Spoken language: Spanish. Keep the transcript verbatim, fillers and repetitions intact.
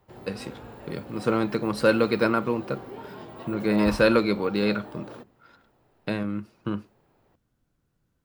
Es decir, obvio, no solamente como saber lo que te van a preguntar, sino que saber lo que podría responder. Em, mm.